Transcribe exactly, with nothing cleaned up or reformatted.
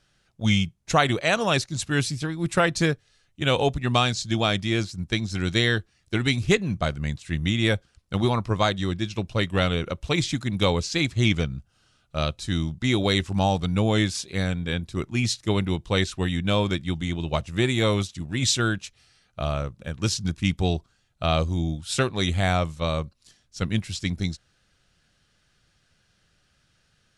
we try to analyze conspiracy theory. We try to, you know, open your minds to new ideas and things that are there that are being hidden by the mainstream media. And we want to provide you a digital playground, a, a place you can go, a safe haven uh, to be away from all the noise and, and to at least go into a place where you know that you'll be able to watch videos, do research, uh, and listen to people uh, who certainly have uh, some interesting things.